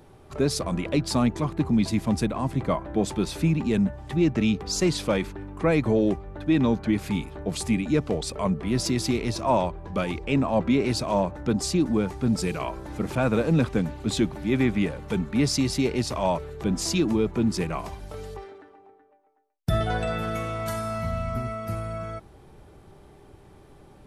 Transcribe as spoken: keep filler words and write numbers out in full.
Dis aan die Uitsaai Klagtekommissie van Suid-Afrika, posbus vier een twee drie ses vyf, Craig Hall twee nul twee vier of stuur 'n e-pos aan b c c s a by n a b s a punt co punt z a. Vir verdere inligting, besoek w w w punt b c c s a punt co punt z a.